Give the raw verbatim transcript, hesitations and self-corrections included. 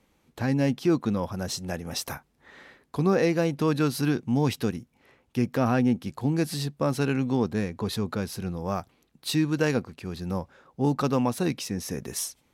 体内記憶のお話になりました。この映画に登場するもう一人、月刊肺元記今月出版される号でご紹介するのは中部大学教授の大門正幸先生です。